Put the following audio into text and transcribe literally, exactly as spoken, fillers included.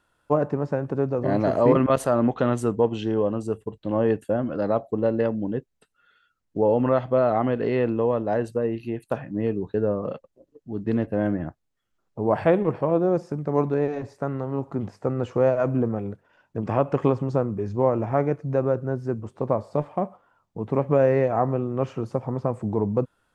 وقت مثلا انت تقدر يعني تنشر اول فيه. مثلا ممكن انزل بابجي وانزل فورتنايت، فاهم، الالعاب كلها اللي هي ام نت، واقوم رايح بقى عامل ايه اللي هو اللي عايز بقى يجي يفتح ايميل وكده، والدنيا تمام يعني. هو حلو الحوار ده، بس انت برضو ايه، استنى، ممكن تستنى شوية قبل ما ال- الامتحانات تخلص مثلا بأسبوع ولا حاجة، تبدأ بقى تنزل بوستات على الصفحة، وتروح بقى ايه عامل نشر الصفحة مثلا في الجروبات